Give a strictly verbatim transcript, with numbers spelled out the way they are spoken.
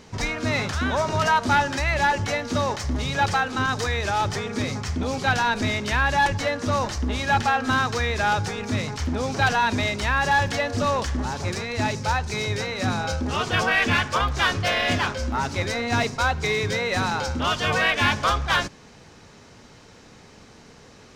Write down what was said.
Firme como la palmera al viento y la palma güera firme, nunca la meneará al viento y la palma güera firme, nunca la meneará al viento, pa' que vea y pa' que vea. No se juega con candela, pa' que vea y pa' que vea. No se juega con candela.